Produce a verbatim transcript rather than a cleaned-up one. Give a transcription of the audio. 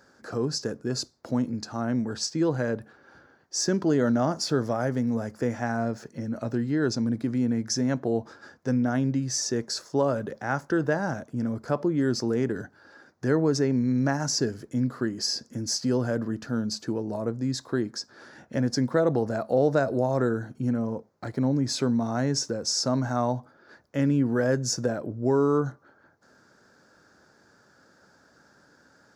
coast at this point in time where steelhead simply are not surviving like they have in other years. I'm going to give you an example, the ninety-six flood. After that, you know, a couple years later, there was a massive increase in steelhead returns to a lot of these creeks. And it's incredible that all that water, you know, I can only surmise that somehow any reds that were